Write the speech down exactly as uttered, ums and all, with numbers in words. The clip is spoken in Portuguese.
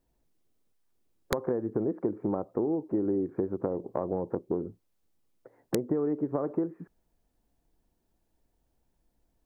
Tu acredita nisso? Que ele se matou? Que ele fez outra, alguma outra coisa? Tem teoria que fala que ele se